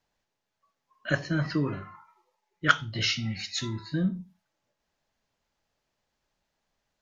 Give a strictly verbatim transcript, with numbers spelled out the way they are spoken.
A-t-an tura, iqeddacen-ik ttewten.